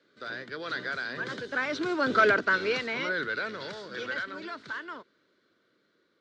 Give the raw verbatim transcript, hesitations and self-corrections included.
Eh, qué buena cara, ¿eh? Bueno, tú traes muy buen color también, ¿eh? Hombre, el verano, el verano. Eres muy lozano.